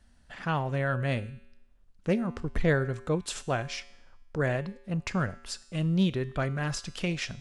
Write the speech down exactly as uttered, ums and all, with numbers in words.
How they are made. They are prepared of goat's flesh, bread, and turnips, and kneaded by mastication.